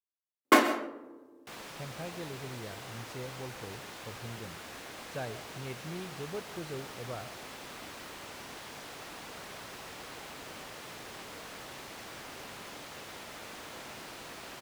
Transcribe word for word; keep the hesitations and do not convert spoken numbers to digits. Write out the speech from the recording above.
हेंथा गेलेगिरिया मोनसे बलखौ हरफिनगोन, जाय नेटनि जोबोद गोजौ एबा